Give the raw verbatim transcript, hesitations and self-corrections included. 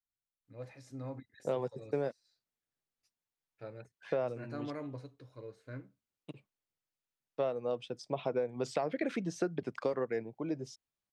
اللي هو تحس إن هو بيدِس اه ما تستمع. وخلاص. فبس فعلا سمعتها مش مرة انبسطت وخلاص، فاهم؟ فعلا اه مش هتسمعها تاني، بس على فكرة في دسات بتتكرر يعني كل دس